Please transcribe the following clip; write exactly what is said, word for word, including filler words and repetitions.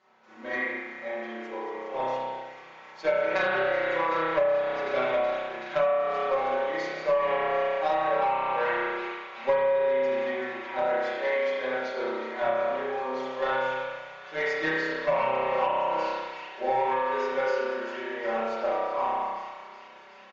remain and to fulfill possible. So if you have any further questions about the colors, what the uses are, how they operate, what they need to do, how to exchange them so that we have new ones fresh, please give us a call in the office or visit us at virginia yachts dot com.